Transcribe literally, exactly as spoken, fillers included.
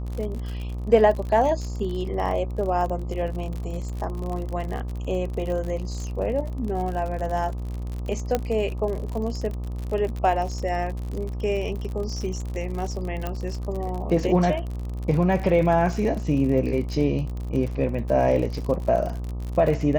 De la cocada sí la he probado anteriormente, está muy buena, eh, pero del suero no, la verdad. Esto que, ¿cómo, cómo se prepara? O sea, ¿en qué, en qué consiste más o menos? ¿Es como Es una, leche? es una crema ácida, sí, de leche eh, fermentada, de leche cortada. Parecida